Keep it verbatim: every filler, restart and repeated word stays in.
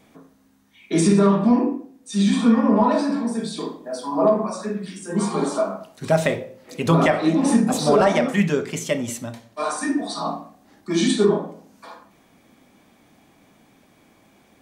Et c'est un pont si justement on enlève cette conception. Et à ce moment-là, on passerait du christianisme à l'islam. Tout à fait. Et donc, voilà. y a, donc à ce moment-là, il n'y a plus de christianisme. Voilà, c'est pour ça que justement,